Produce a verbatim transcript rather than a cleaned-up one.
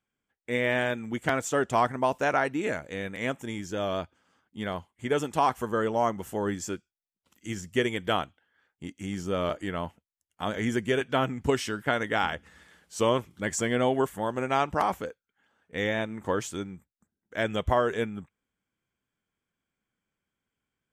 And we kind of started talking about that idea. And Anthony's, uh, you know, he doesn't talk for very long before he's a, he's getting it done. He, he's, uh, you know, he's a get it done pusher kind of guy. So next thing you know, we're forming a nonprofit. And of course, and, and the part in the